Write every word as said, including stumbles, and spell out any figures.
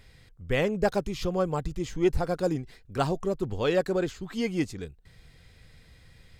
Bank ডাকাতির সময় মাটিতে শুয়ে থাকাকালীন গ্রাহকরা তো ভয়ে একেবারে শুকিয়ে গিয়েছিলেন।